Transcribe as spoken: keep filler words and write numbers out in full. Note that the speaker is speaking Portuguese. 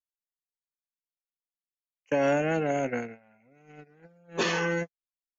Tararara.